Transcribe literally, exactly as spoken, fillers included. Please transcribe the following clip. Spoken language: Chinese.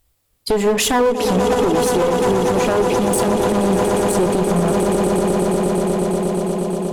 就是稍微平处一些，就是说稍微偏乡村一些地方的。